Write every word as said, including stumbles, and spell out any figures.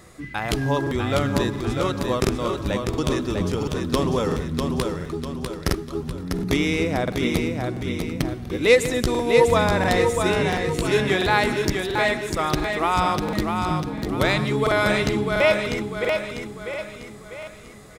I hope you learned it. Not for not like good little children. Don't worry, don't worry, don't worry. Be happy, happy, happy. Listen to what I say. In your life, expect some trouble. When you worry, you worry.